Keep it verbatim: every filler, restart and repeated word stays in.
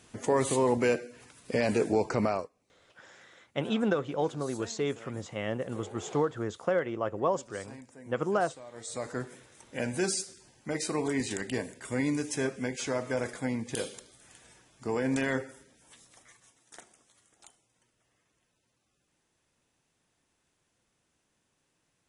forth a little bit, and it will come out. And even though he ultimately was saved from his hand and was restored to his clarity like a wellspring, nevertheless... Sucker. And this makes it a little easier. Again, clean the tip, make sure I've got a clean tip. Go in there.